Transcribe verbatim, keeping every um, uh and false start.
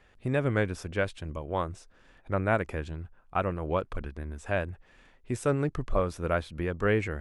He never made a suggestion but once, and on that occasion, I don't know what put it in his head, he suddenly proposed that I should be a brazier.